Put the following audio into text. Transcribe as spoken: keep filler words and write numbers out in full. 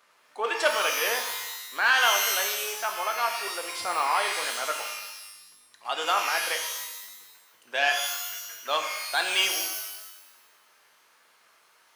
கொதிச்ச பிறகு மேலே வந்து லைட்டாக மிளகாத்தூளில் மிக்ஸ் ஆன ஆயில் கொஞ்சம் மிதக்கும். அதுதான் மேட்ரே. இந்த தண்ணி